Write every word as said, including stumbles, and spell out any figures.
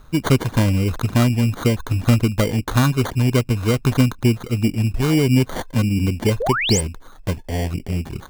It took a family to find oneself confronted by a Congress made up of representatives of the imperial myths and the majestic dead of all the ages.